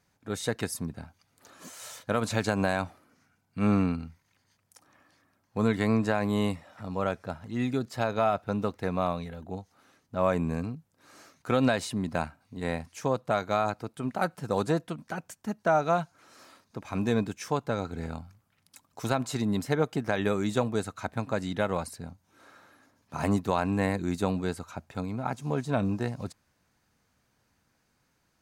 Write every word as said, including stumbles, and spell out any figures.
시작했습니다. 여러분 잘 잤나요? 음. 오늘 굉장히 뭐랄까 일교차가 변덕대망이라고 나와 있는 그런 날씨입니다. 예, 추웠다가 또 좀 따뜻했다. 어제 좀 따뜻했다가 또 밤 되면 또 추웠다가 그래요. 구삼칠이 님 새벽길 달려 의정부에서 가평까지 일하러 왔어요. 많이도 왔네. 의정부에서 가평이면 아주 멀진 않은데